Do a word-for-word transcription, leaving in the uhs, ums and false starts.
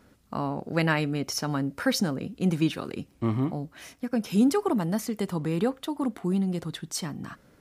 어, when I meet someone personally, individually. Mm-hmm. 어, 약간 개인적으로 만났을 때 더 매력적으로 보이는 게 더 좋지 않나.